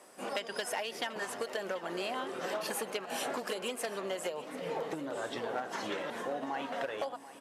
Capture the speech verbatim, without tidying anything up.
Pentru că aici am născut în România și suntem cu credință în Dumnezeu. Tânăra generație o mai preia.